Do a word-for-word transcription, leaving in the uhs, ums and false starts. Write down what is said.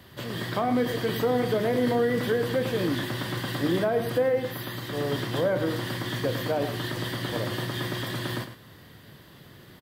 Comments or concerns on any marine transmission in the United States or wherever, get Skype, whatever.